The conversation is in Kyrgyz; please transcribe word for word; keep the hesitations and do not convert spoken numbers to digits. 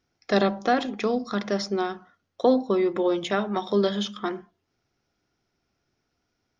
Тараптар жол картасына кол коюу боюнча макулдашышкан.